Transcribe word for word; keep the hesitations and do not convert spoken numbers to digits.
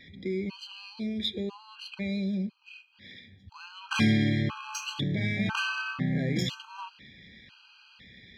It seems so strange.